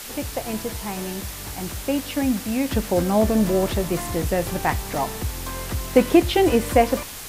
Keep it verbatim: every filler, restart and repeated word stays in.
Perfect for entertaining and featuring beautiful northern water vistas as the backdrop. The kitchen is set